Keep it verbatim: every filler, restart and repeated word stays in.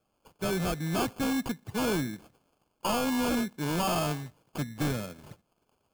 They had nothing to prove, only love to give.